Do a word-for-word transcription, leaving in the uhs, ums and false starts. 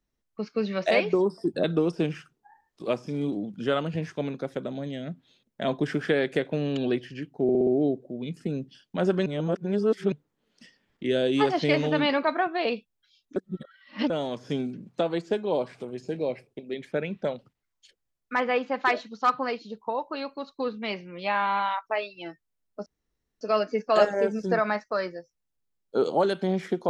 Cuscuz de vocês? É doce, é doce. Assim, geralmente a gente come no café da manhã. É um cuscuz que é com leite de coco, enfim. Mas é bem... E aí, mas assim, acho que esse não... também nunca provei. Não, assim, talvez você goste, talvez você goste. É bem diferentão. Mas aí você faz, tipo, só com leite de coco e o cuscuz mesmo, e a fainha? Vocês colocam, é, vocês colocam, vocês misturam mais coisas? Olha, tem gente que